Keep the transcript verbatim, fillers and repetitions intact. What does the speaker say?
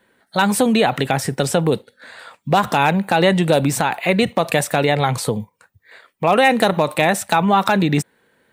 langsung di aplikasi tersebut. Bahkan, kalian juga bisa edit podcast kalian langsung. Melalui Anchor Podcast, kamu akan didis